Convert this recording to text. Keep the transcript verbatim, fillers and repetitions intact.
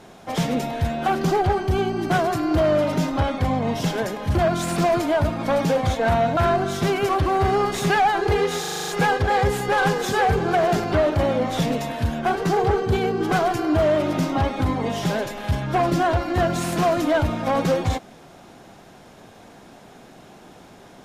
Ako njima nema duše, znaš svoja povećavaš i duše ništa ne znače lepe reći. Ako njima nema duše, ponavljaš svoja povećavaš.